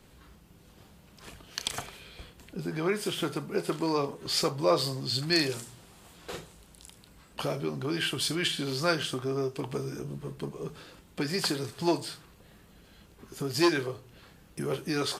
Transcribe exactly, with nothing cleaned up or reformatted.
Это говорится, что это, это было соблазн змея. Он говорит, что Всевышний знает, что когда пойдите этот плод этого дерева и, и